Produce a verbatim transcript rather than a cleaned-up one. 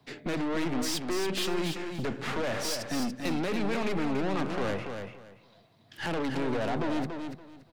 Maybe we're even spiritually depressed, and, and maybe we don't even want to pray. How do we do that? I believe